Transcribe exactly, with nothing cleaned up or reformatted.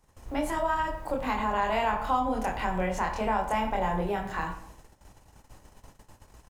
ไม่ทราบว่าคุณแพทาราได้รับข้อมูลจากทางบริษัทที่เราแจ้งไปแล้วหรือยังคะ